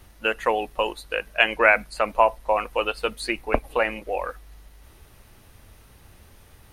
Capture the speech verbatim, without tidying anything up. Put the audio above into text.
the Troll posted, and grabbed some popcorn for the subsequent flame war.